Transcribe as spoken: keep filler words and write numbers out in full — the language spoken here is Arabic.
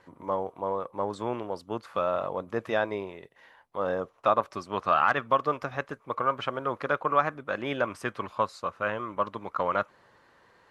مو مو موزون ومظبوط، فوالدتي يعني آه، بتعرف تظبطها. عارف برضو انت في حتة مكرونة بشاميل وكده، كل واحد بيبقى ليه لمسته الخاصة، فاهم؟ برضو مكونات